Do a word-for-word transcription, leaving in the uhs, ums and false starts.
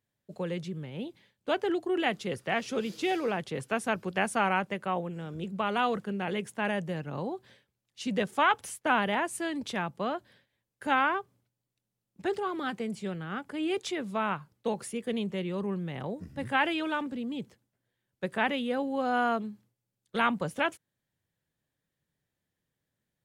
cu colegii mei, toate lucrurile acestea, șoricelul acesta s-ar putea să arate ca un mic balaur când aleg starea de rău și, de fapt, starea să înceapă ca, pentru a mă atenționa că e ceva toxic în interiorul meu pe care eu l-am primit, pe care eu uh, l-am păstrat.